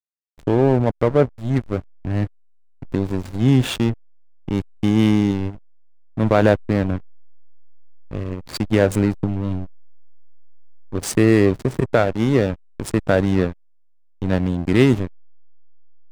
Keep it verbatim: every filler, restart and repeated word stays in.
sou uma prova viva, né? Deus existe e que não vale a pena é, seguir as leis do mundo. Você, você aceitaria, você aceitaria ir na minha igreja?